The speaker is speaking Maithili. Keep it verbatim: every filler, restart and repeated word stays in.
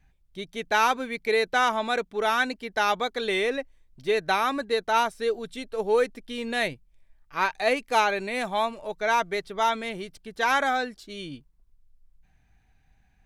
की किताब विक्रेता हमर पुरान किताबक लेल जे दाम देताह से उचित होयत कि नहि आ एहि कारणेँ हम ओकरा बेचबामे हिचकिचा रहल छी।